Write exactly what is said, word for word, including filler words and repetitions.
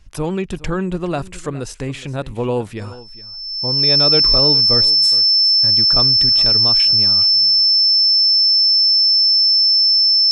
It's only to turn to the left from the station at Volovya. Only another twelve versts, and you come to Chermashnya.